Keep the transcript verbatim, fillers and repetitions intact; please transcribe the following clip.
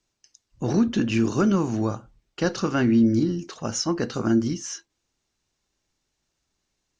Route du Renauvoid, quatre-vingt-huit mille trois cent quatre-vingt-dix